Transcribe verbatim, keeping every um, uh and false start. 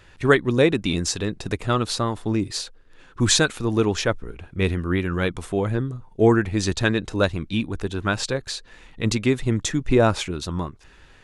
He related the incident to the Count of Saint Felice, who sent for the little shepherd, made him read and write before him, ordered his attendant to let him eat with the domestics, and to give him two piastres a month.